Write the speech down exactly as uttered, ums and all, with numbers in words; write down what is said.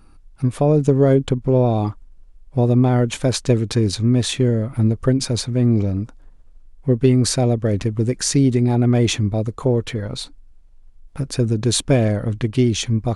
and followed the road to Blois, while the marriage festivities of Monsieur and the Princess of England were being celebrated with exceeding animation by the courtiers, but to the despair of De Guiche and Buckingham.